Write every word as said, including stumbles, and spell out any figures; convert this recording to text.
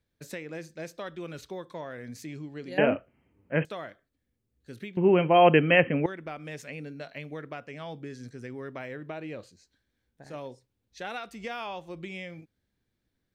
Let's say let's let's start doing a scorecard and see who really. Yeah. Let's start. Because people who involved in mess and worried about mess ain't enough, ain't worried about their own business because they worry about everybody else's. Thanks. So shout out to y'all for being